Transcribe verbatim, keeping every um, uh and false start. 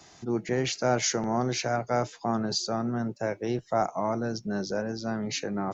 اردوکش در شمال شرق افغانستان منطقهای فعال از نظر زمین شناختی